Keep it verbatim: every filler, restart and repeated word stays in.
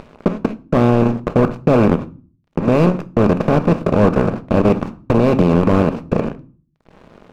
signed Port Stanley, named for the Trappist order and its Canadian monastery.